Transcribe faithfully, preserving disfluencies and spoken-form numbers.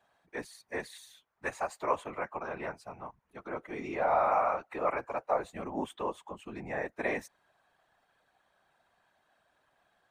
es, es desastroso el récord de Alianza, ¿no? Yo creo que hoy día quedó retratado el señor Bustos con su línea de tres.